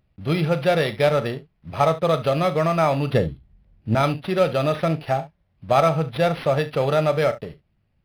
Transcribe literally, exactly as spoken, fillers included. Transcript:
ଦୁଇ ହଜାର ଏଗାରରେ ଭାରତର ଜନଗଣନା ଅନୁଯାୟୀ ନାମ୍ଚିର ଜନସଂଖ୍ୟା ବାର ହଜାର ଶହେ ଚଉରାନବେ ଅଟେ।